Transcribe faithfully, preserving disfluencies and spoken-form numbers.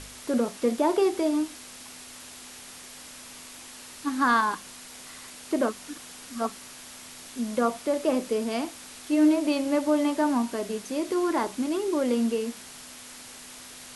तो डॉक्टर क्या कहते हैं? हाँ, तो डॉक्टर डॉक डॉक्टर कहते हैं कि उन्हें दिन में बोलने का मौका दीजिए, तो वो रात में नहीं बोलेंगे।